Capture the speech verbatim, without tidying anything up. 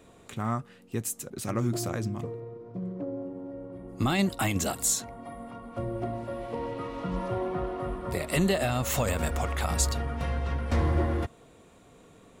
Klar, jetzt ist allerhöchste Eisenbahn. Mein Einsatz. Der N D R Feuerwehr-Podcast.